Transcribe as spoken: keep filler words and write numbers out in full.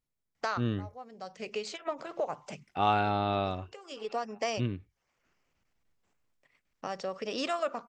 음. 나라고 하면 나 되게 실망 클 것 같아. 아, 성격이기도 한데, 음. 맞아. 그냥 일억을